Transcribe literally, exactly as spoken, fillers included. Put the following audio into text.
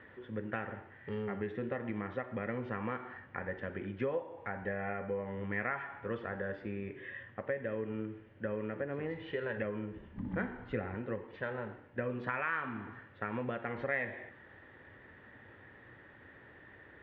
sebentar. Hmm. Habis itu ntar dimasak bareng sama ada cabai hijau, ada bawang merah, terus ada si apa ya, daun daun apa namanya? Silan. Daun, hah? Cilantro. Salam. Daun salam sama batang serai.